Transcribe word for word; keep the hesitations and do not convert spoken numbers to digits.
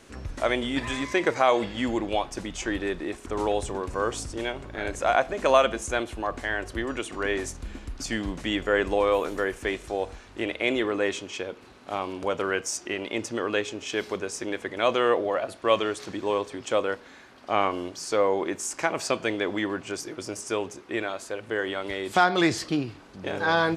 I mean, you, you think of how you would want to be treated if the roles were reversed, you know? And it's, I think a lot of it stems from our parents. We were just raised to be very loyal and very faithful in any relationship, um, whether it's in intimate relationship with a significant other or as brothers to be loyal to each other. Um, so it's kind of something that we were just, it was instilled in us at a very young age. Family is key. Yeah. And